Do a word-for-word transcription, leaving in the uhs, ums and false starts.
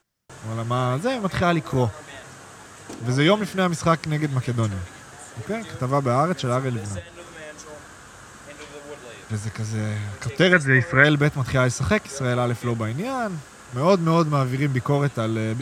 וואלה, מה זה? מתחילה לקרוא. וזה יום לפני המשחק נגד מקדוניה. אוקיי? כתבה בארץ של אריה לבנה. וזה כזה... כותרת זה ישראל ב' מתחילה לשחק, ישראל א' לא בעניין. מאוד מאוד מעבירים ביקורת על...